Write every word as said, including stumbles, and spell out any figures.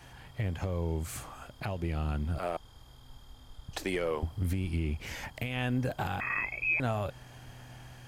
Eindhoven, Albion, uh, to the O, V E, and uh, you know.